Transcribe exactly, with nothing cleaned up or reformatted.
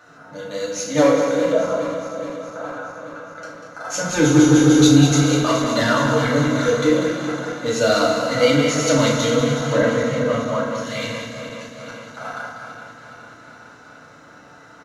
And it's, you know, sometimes we need to get up and down. What we really could do is uh, an aiming system like Doom, where everything runs one plane.